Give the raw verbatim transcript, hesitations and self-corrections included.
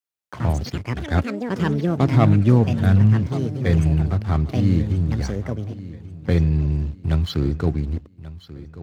อ๋อสิครับครับพระธรรมโยบพระธรรมโยบนั้นเป็นพระธรรมที่ยิ่งใหญ่เป็นหนังสือกวีนิพนธ์